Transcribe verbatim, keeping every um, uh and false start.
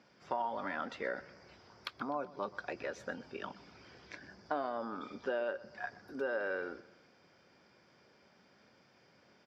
fall around here. More look, I guess, than feel. Um, the, the,